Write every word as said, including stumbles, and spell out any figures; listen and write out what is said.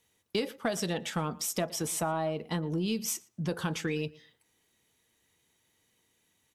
If President Trump steps aside and leaves the country